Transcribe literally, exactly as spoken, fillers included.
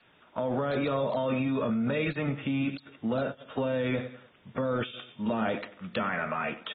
All right, y'all, all you amazing peeps, let's play Burst Like Dynamite.